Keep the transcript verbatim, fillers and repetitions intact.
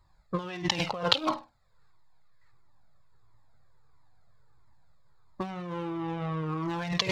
noventa y cuatro. Mm, noventa y